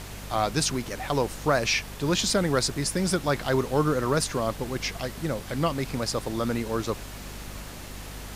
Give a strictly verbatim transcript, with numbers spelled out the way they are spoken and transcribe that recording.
uh, this week at HelloFresh. Delicious sounding recipes, things that like I would order at a restaurant, but which I, you know, I'm not making myself a lemony orzo